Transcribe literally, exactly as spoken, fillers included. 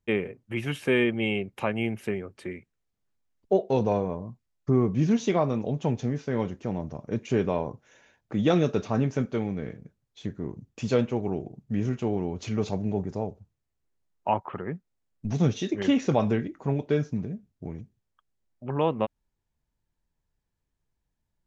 예, 미술쌤이 담임쌤이었지. 어, 어, 나, 그 미술 시간은 엄청 재밌어 해가지고 기억난다. 애초에 나 그 이 학년 때 담임쌤 때문에 지금 디자인 쪽으로, 미술 쪽으로 진로 잡은 거기도 하고. 아, 그래? 무슨 씨디 예, 케이스 만들기? 그런 것도 했는데? 뭐니? 몰라, 나